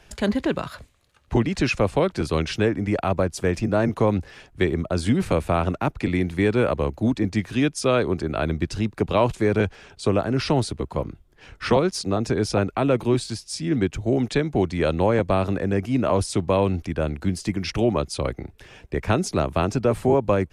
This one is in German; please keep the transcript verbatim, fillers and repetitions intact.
Bernd Hittelbach. Politisch Verfolgte sollen schnell in die Arbeitswelt hineinkommen. Wer im Asylverfahren abgelehnt werde, aber gut integriert sei und in einem Betrieb gebraucht werde, solle eine Chance bekommen. Scholz nannte es sein allergrößtes Ziel, mit hohem Tempo die erneuerbaren Energien auszubauen, die dann günstigen Strom erzeugen. Der Kanzler warnte davor, bei